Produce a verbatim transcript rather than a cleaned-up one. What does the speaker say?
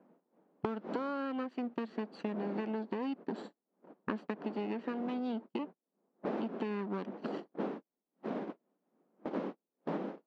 por todas las intersecciones de los deditos hasta que llegues al meñique y te devuelves.